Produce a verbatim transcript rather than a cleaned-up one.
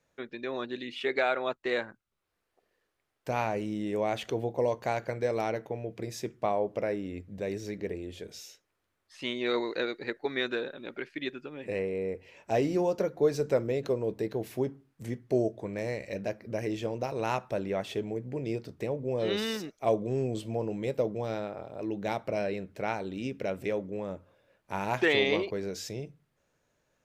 entendeu? Onde eles chegaram à Terra. Tá, e eu acho que eu vou colocar a Candelária como principal para ir das igrejas. Sim, eu, eu recomendo, é a minha preferida também. Aí outra coisa também que eu notei que eu fui, vi pouco, né? É da, da região da Lapa ali, eu achei muito bonito. Tem algumas, Hum, alguns monumentos, algum lugar para entrar ali, para ver alguma arte, alguma tem, coisa assim?